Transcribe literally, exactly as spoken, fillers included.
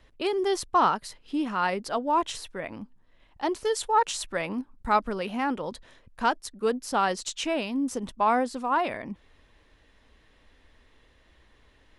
In this box, he hides a watch spring, and this watch spring, properly handled, cuts good-sized chains and bars of iron.